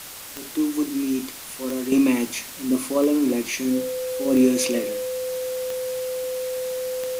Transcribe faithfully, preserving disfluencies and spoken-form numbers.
The two would meet for a rematch in the following election four years later.